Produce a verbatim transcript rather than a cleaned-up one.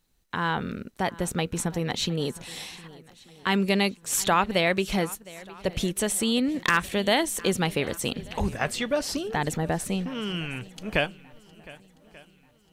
um, that this might be something that she needs. I'm going to stop there because the pizza scene after this is my favorite scene. Oh, that's your best scene? That is my best scene. Hmm. Okay.